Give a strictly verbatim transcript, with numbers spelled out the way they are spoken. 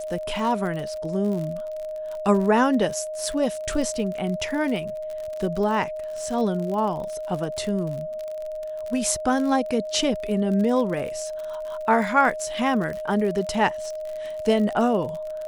the cavernous gloom. Around us, swift twisting and turning, the black, sullen walls of a tomb. We spun like a chip in a mill race, our hearts hammered under the test. Then, oh,